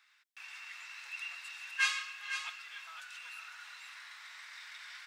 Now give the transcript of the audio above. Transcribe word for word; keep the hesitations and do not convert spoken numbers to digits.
앞뒤를 다 키웠습니다.